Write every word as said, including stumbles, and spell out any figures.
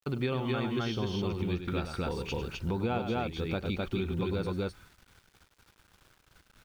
odbiorą najwyższą z możliwych klas społecznych. Bogacze to takich, których bogactwo